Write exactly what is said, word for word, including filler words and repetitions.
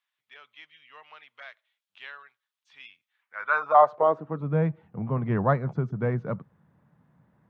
They'll give you your money back, guaranteed. Now, that is our sponsor for today, and we're going to get right into today's episode.